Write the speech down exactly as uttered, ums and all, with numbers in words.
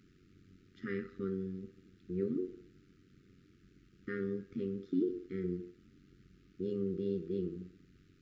Chaehoon-yoon, Kang Tae-ki, and Ying Di-ding.